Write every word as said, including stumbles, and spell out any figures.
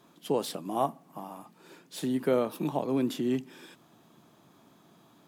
做什么啊，是一个很好的问题。